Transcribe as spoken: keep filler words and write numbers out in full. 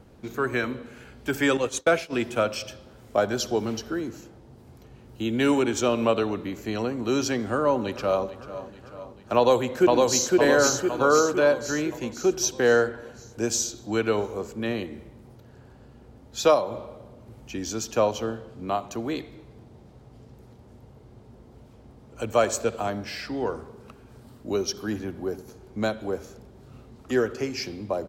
For him to feel especially touched by this woman's grief. He knew what his own mother would be feeling, losing her only child. And although he couldn't although he spare could her that grief, he could spare this widow of Nain. So, Jesus tells her not to weep. Advice that I'm sure was greeted with, met with irritation by